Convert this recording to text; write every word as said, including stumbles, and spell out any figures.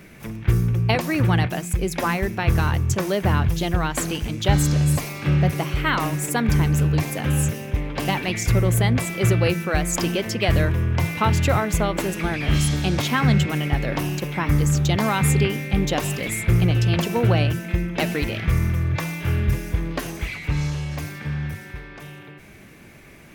Every one of us is wired by God to live out generosity and justice, but the how sometimes eludes us. That Makes Total Sense is a way for us to get together, posture ourselves as learners, and challenge one another to practice generosity and justice in a tangible way every day.